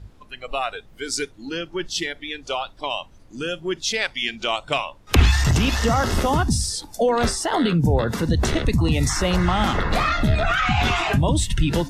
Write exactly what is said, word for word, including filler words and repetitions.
Something about it. Visit live with champion dot com. live with champion dot com. Deep dark thoughts or a sounding board for the typically insane mom? Most people